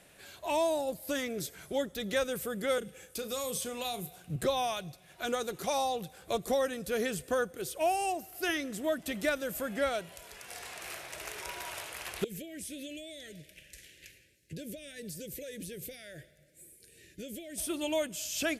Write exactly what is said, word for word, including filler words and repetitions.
All things work together for good to those who love God and are the called according to his purpose. All things work together for good. The voice of the Lord divides the flames of fire. The voice of the Lord shakes